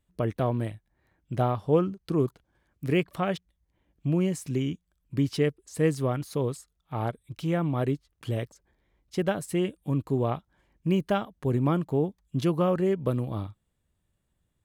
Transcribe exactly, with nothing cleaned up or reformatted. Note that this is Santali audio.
ᱯᱟᱞᱴᱟᱣ ᱢᱮ ᱫᱟ ᱦᱳᱞ ᱛᱨᱩᱛᱷ ᱵᱨᱮᱠᱯᱷᱟᱥᱴ ᱢᱩᱭᱮᱥᱞᱤ, ᱵᱤᱪᱮᱯᱷ ᱥᱮᱡᱣᱟᱱ ᱥᱚᱥ ᱟᱨ ᱠᱮᱭᱟ ᱢᱟᱹᱨᱤᱪ ᱯᱷᱞᱮᱠᱥ ᱪᱮᱫᱟᱜ ᱥᱮ ᱩᱝᱠᱩᱣᱟᱜ ᱱᱤᱛᱟᱜ ᱯᱚᱨᱤᱢᱟᱱ ᱠᱚ ᱡᱚᱜᱟᱣ ᱨᱮ ᱵᱟᱹᱱᱩᱜᱼᱟ ᱾